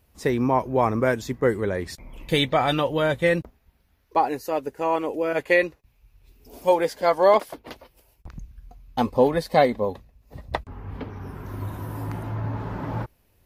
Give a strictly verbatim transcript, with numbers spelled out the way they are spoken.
T Mark one, emergency boot release. Key button not working. Button inside the car not working. Pull this cover off and pull this cable.